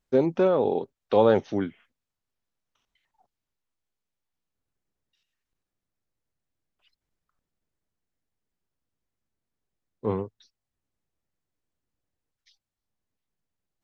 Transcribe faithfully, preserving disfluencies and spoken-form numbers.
sesenta o toda en full? Ujú.